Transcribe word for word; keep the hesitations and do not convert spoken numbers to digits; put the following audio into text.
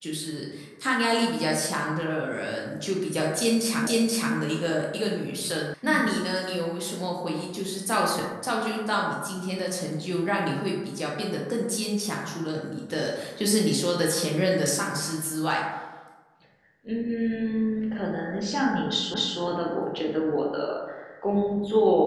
就是抗压力比较强的人，就比较坚强坚强的一个一个女生。那你呢？你有什么回忆，就是造成造就到你今天的成就，让你会比较变得更坚强？除了你的就是你说的前任的上司之外，嗯，可能像你说的，我觉得我的工作